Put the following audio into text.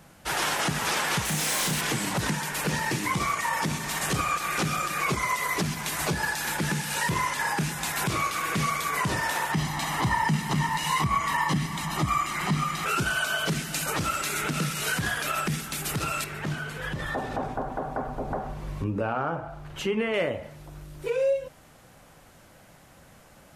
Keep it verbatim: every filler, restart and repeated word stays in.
Da? Cine e?